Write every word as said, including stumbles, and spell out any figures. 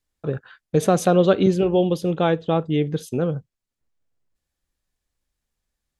ya. Mesela sen o zaman İzmir bombasını gayet rahat yiyebilirsin değil mi?